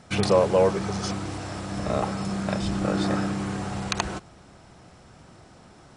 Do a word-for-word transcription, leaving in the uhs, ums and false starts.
It's a lot lower because it's... Oh, I suppose, yeah.